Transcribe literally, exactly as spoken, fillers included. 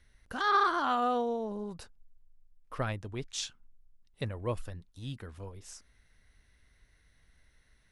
"Cold!" cried the witch, in a rough and eager voice.